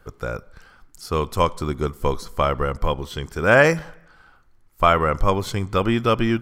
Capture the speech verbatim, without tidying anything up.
with that. So talk to the good folks at Firebrand Publishing today. Firebrand Publishing, w w w